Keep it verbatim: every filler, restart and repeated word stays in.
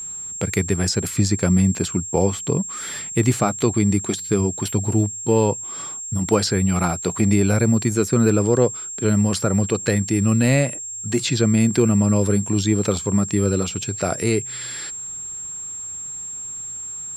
perché deve essere fisicamente sul posto, e di fatto quindi questo, questo gruppo non può essere ignorato. Quindi la remotizzazione del lavoro, bisogna stare molto attenti, non è decisamente una manovra inclusiva trasformativa della società, e